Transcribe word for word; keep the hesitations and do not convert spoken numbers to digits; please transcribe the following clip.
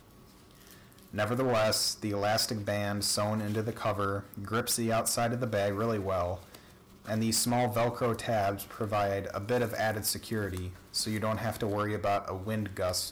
Nevertheless, the elastic band sewn into the cover grips the outside of the bag really well, and these small Velcro tabs provide a bit of added security, so you don't have to worry about a wind gust